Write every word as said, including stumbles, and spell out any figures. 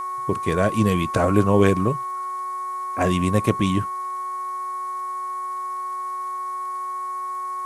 porque era inevitable no verlo, adivina qué pillo.